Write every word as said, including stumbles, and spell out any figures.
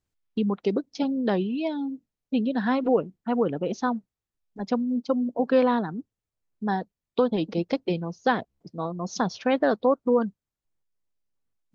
Thì một cái bức tranh đấy ờ, hình như là hai buổi hai buổi là vẽ xong, mà trông trông ok la lắm. Mà tôi thấy cái cách đấy nó giải nó nó xả stress rất là tốt luôn.